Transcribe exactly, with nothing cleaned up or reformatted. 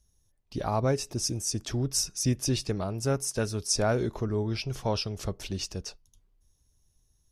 Die Arbeit des Instituts sieht sich dem Ansatz der sozial-ökologischen Forschung verpflichtet.